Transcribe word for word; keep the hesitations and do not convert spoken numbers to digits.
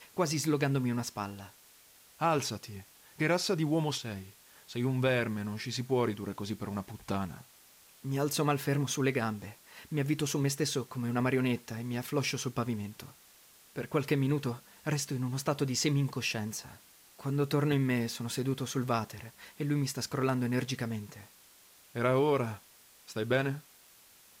quasi slogandomi una spalla. Alzati, che razza di uomo sei? Sei un verme, non ci si può ridurre così per una puttana. Mi alzo malfermo sulle gambe, mi avvito su me stesso come una marionetta e mi affloscio sul pavimento. Per qualche minuto resto in uno stato di semi-incoscienza. Quando torno in me sono seduto sul water e lui mi sta scrollando energicamente. Era ora. Stai bene?